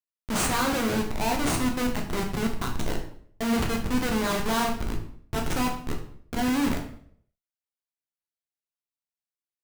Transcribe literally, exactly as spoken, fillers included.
He sounded with all the sleeping appropriate after, and was repeated now loudly, but softly, no neither.